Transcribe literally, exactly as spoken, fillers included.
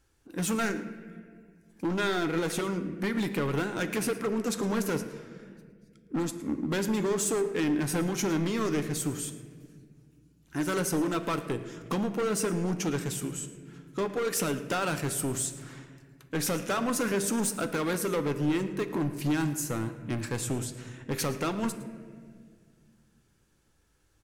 Es una, una relación bíblica, ¿verdad? Hay que hacer preguntas como estas. ¿Ves mi gozo en hacer mucho de mí o de Jesús? Esa es la segunda parte. ¿Cómo puedo hacer mucho de Jesús? ¿Cómo puedo exaltar a Jesús? Exaltamos a Jesús a través de la obediente confianza en Jesús. Exaltamos